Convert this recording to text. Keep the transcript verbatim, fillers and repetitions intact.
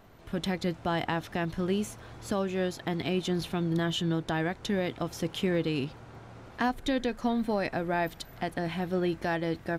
protected by Afghan police, soldiers, and agents from the National Directorate of Security. After the convoy arrived at a heavily guarded